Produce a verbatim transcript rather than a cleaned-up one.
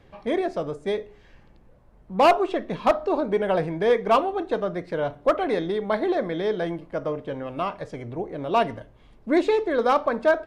ಹಿರಿಯ ಸದಸ್ಯೆ ಬಾಬು ಶೆಟ್ಟಿ ಹತ್ತು ದಿನಗಳ ಹಿಂದೆ ಗ್ರಾಮ ಪಂಚಾಯತ್ ಅಧ್ಯಕ್ಷರ ಕೊಠಡಿಯಲ್ಲಿ ಮಹಿಳೆಯ ಮೇಲೆ ಲೈಂಗಿಕ ದೌರ್ಜನ್ಯವನ್ನು ಎಸಗಿದ್ರು ಎನ್ನಲಾಗಿದೆ. ವಿಷಯ ತಿಳಿದ ಪಂಚಾಯತ್